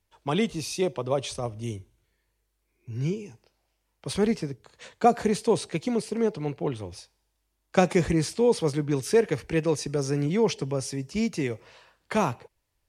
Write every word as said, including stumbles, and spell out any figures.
Молитесь все по два часа в день. Нет. Посмотрите, как Христос, каким инструментом Он пользовался. Как и Христос возлюбил церковь, предал себя за нее, чтобы осветить ее. Как?